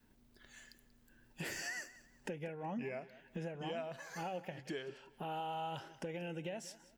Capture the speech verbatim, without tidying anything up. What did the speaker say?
Did I get it wrong? Yeah. Is that wrong? Yeah. Ah, okay. You did. Uh, do I get another guess?